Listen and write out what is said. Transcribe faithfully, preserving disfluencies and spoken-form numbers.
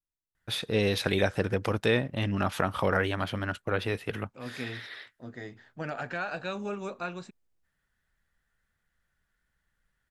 eh, salir a hacer deporte en una franja horaria más o menos, por así decirlo. Ok, ok. Bueno, acá, acá hubo algo, algo